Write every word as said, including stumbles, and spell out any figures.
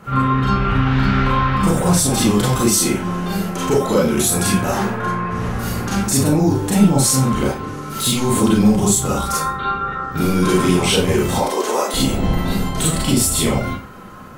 Pourquoi sont-ils autant pressés? Pourquoi ne le sont-ils pas? C'est un mot tellement simple qui ouvre de nombreuses portes. Nous ne devrions jamais le prendre pour acquis. Toute question